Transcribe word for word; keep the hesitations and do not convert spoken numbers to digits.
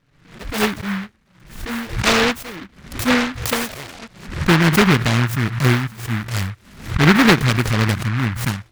对，那这边答案是 A C R。我觉得这个考就考了两个面向。